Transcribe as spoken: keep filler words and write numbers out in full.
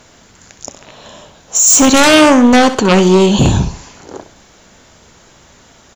сериал на твоей